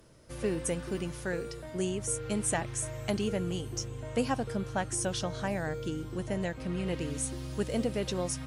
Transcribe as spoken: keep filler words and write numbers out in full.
Foods including fruit, leaves, insects, and even meat. They have a complex social hierarchy within their communities, with individuals